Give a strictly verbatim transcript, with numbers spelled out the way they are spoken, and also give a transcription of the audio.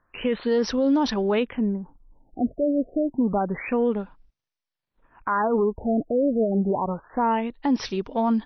Kisses will not awaken me, and they will take me by the shoulder. I will turn over on the other side and sleep on.